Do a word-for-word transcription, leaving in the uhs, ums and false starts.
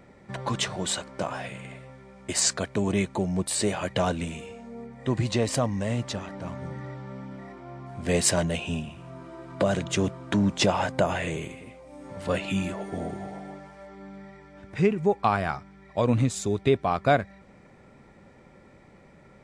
कुछ हो सकता है इस कटोरे को मुझसे हटा ले तो भी जैसा मैं चाहता हूं वैसा नहीं, पर जो तू चाहता है वही हो। फिर वो आया और उन्हें सोते पाकर